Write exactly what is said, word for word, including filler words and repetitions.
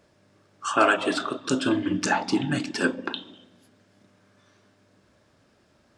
خرجت قطة من تحت المكتب.